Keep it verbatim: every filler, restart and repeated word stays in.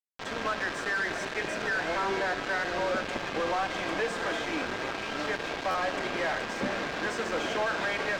two hundred series skid steer compact track motor, we're launching this machine, the E fifty-five D X. This is a short radius